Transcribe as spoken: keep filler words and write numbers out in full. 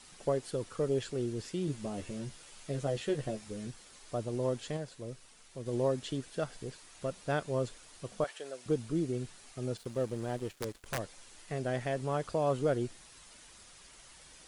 quite so courteously received by him as I should have been by the Lord Chancellor or the Lord Chief Justice, but that was a question of good breeding on the suburban magistrate's part, and I had my claws ready